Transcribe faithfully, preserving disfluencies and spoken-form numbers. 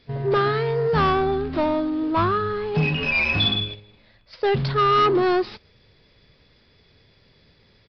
my love alive, Sir Thomas